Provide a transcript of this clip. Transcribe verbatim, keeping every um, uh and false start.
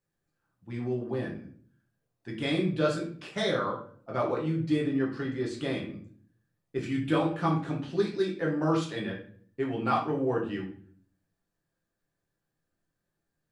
We will win. The game doesn't care about what you did in your previous game. If you don't come completely immersed in it, it will not reward you.